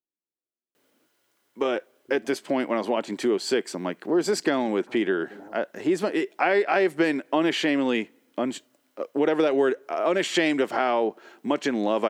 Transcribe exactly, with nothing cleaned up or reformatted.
But at this point, when I was watching two oh six, I'm like, where's this going with Peter? I, he's my, I, I have been unashamedly, un, whatever that word, unashamed of how much in love